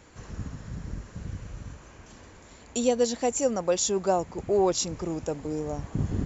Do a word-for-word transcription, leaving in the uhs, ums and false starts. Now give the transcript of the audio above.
и я даже хотел на большую галку очень круто было